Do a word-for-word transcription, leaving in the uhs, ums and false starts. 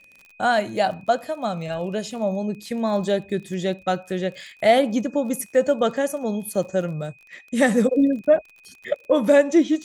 Ay ya bakamam ya, uğraşamam, onu kim alacak götürecek baktıracak. Eğer gidip o bisiklete bakarsam onu satarım ben. Yani o yüzden o bence hiç